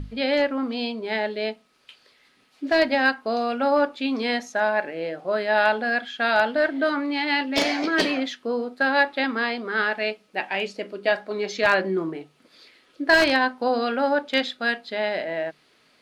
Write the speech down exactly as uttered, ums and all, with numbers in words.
Ruminele, da de acolo cine sare, hoia lăr șalăr, domnele, mărișcuța ce mai mare. Da, aici se putea spune și alt nume. Da de acolo ce-și face,